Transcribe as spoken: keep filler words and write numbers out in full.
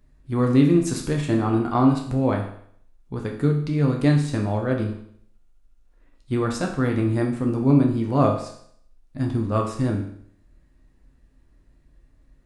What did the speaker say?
You are leaving suspicion on an honest boy, with a good deal against him already. You are separating him from the woman he loves, and who loves him.